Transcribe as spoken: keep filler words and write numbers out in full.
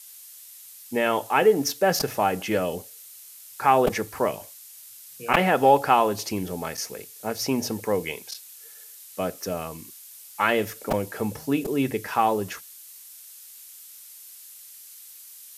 Now, I didn't specify, Joe, college or pro. Yeah. I have all college teams on my slate. I've seen some pro games. But um, I have gone completely the college